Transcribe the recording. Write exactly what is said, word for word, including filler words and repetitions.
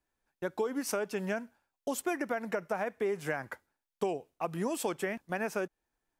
या कोई भी सर्च इंजन, उस पर डिपेंड करता है पेज रैंक। तो अब यूं सोचें, मैंने सर्च